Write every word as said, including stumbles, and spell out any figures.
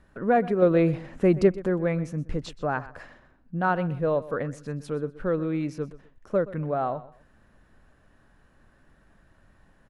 Regularly, they dipped their wings in pitch black. Notting Hill, for instance, or the purlieus of Clerkenwell.